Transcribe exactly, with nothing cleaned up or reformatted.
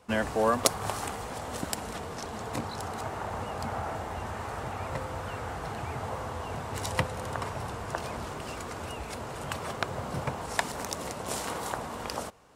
there for him.